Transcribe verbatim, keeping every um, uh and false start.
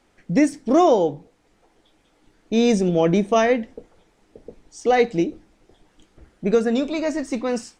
This probe is modified slightly because the nucleic acid sequence